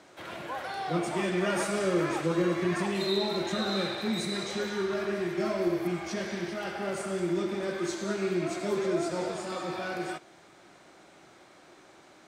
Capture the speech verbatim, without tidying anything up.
Once again, wrestlers, we're going to continue to roll the tournament. Please make sure you're ready to go. Be checking Track Wrestling, looking at the screens. Coaches, help us out with that as well.